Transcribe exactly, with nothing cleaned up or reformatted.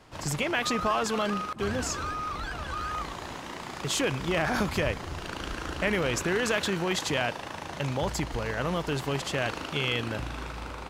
Does the game actually pause when I'm doing this? It shouldn't, yeah, okay. Anyways, there is actually voice chat and multiplayer. I don't know if there's voice chat in